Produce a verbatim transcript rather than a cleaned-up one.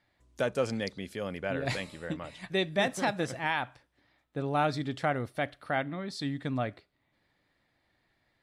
That doesn't make me feel any better. Yeah. Thank you very much. The Mets have this app that allows you to try to affect crowd noise. So you can like